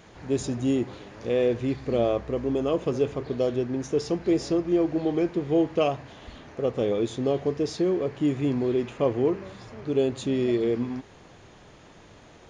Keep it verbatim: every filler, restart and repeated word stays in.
decidi é, vir para Blumenau fazer a faculdade de administração, pensando em algum momento voltar para Taió. Isso não aconteceu, aqui vim, morei de favor durante... É,